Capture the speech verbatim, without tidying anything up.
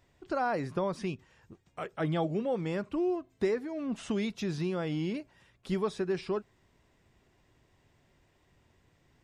Traz. Então, assim, em algum momento teve um switchzinho aí que você deixou